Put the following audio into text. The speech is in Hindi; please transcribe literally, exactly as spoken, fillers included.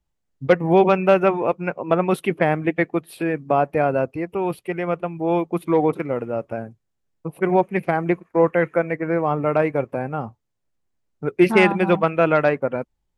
बट वो बंदा जब अपने मतलब उसकी फैमिली पे कुछ बातें आ जाती है तो उसके लिए मतलब वो कुछ लोगों से लड़ जाता है। तो फिर वो अपनी फैमिली को प्रोटेक्ट करने के लिए वहां लड़ाई करता है ना। तो इस एज हाँ में जो हाँ। बंदा लड़ाई कर रहा है